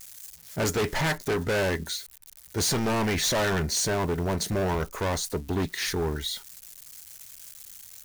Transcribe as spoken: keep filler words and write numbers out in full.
As they packed their bags, the tsunami sirens sounded once more across the bleak shores.